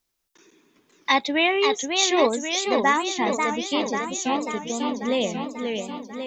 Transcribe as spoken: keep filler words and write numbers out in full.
At various shows, the band has dedicated a song to Tony Blair.